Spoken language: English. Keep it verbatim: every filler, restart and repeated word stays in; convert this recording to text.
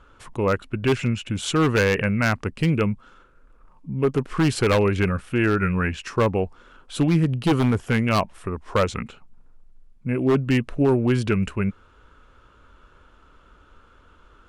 expeditions to survey and map the kingdom, but the priests had always interfered and raised trouble, so we had given the thing up for the present. It would be poor wisdom to